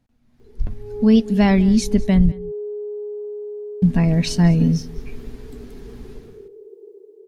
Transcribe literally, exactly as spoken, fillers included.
Weight varies depending on the tire size.